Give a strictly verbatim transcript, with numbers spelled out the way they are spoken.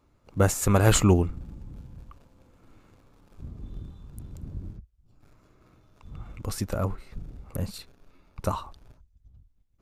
بس ملهاش لون. بسيطة اوي. ماشي صح.